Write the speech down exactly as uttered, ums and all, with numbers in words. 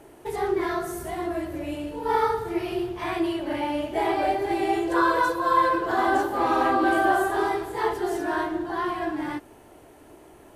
A mouse, there were three. Well, three anyway. There were three. On a farm, on a farm, with a son that was run by a man.